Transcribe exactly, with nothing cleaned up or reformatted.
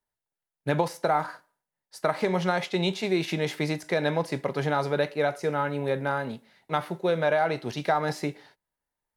Nebo strach. Strach je možná ještě ničivější než fyzické nemoci, protože nás vede k iracionálnímu jednání. Nafukujeme realitu, říkáme si,